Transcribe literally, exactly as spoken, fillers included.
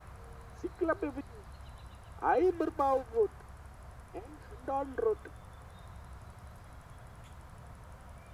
Siklap Avenue, Iberbaum Road, and Don Road.